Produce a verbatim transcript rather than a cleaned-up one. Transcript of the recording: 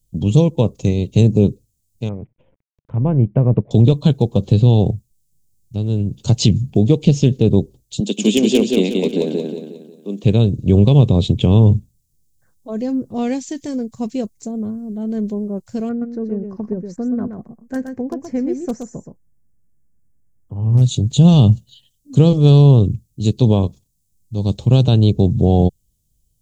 무서울 것 같아. 걔네들 그냥 가만히 있다가도 공격할 것 같아서 나는 같이 목욕했을 때도 진짜 조심스럽게 했거든. 넌 대단 용감하다, 진짜. 어렴, 어렸을 때는 겁이 없잖아. 나는 뭔가 그런 쪽에 겁이 없었나 봐. 난 뭔가 재밌었어. 아, 진짜? 그러면 이제 또 막 너가 돌아다니고 뭐